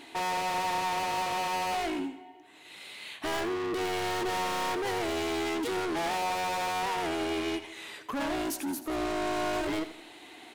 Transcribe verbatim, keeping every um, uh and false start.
And in a manger lay, Christ was born.